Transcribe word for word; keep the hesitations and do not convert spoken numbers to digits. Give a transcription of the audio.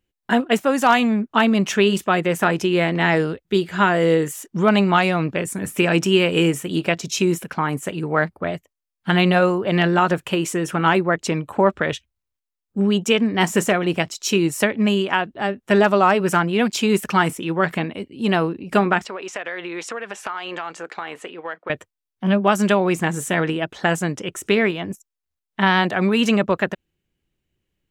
I, I suppose I'm I'm intrigued by this idea now because running my own business, the idea is that you get to choose the clients that you work with. And I know in a lot of cases when I worked in corporate, we didn't necessarily get to choose. Certainly at, at the level I was on, you don't choose the clients that you work in. You know, going back to what you said earlier, you're sort of assigned onto the clients that you work with. And it wasn't always necessarily a pleasant experience. And I'm reading a book at the